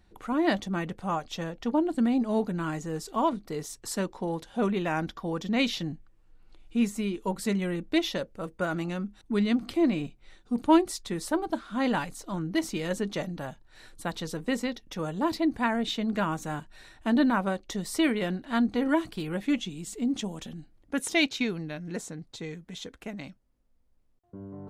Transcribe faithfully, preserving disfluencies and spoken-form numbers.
Prior to my departure, to one of the main organisers of this so-called Holy Land Coordination. He's the Auxiliary Bishop of Birmingham, William Kenny, who points to some of the highlights on this year's agenda, such as a visit to a Latin parish in Gaza and another to Syrian and Iraqi refugees in Jordan. But stay tuned and listen to Bishop Kenny.